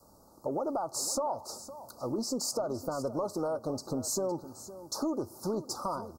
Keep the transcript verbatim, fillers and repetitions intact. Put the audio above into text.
But what about salt? A recent study found that most Americans consume two to three times